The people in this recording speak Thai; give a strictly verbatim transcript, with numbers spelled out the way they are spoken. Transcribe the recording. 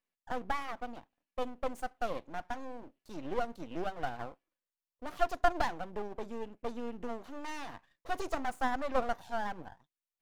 ไอ้บ้าปะเนี่ยเป็นเป็นสเตจมาตั้งกี่เรื่องกี่เรื่องแล้วแล้วเขาจะต้องแบ่งกันดูไปยืนไปยืนดูข้างหน้าเพื่อที่จะมาซ้อมในโรงละครเหรอ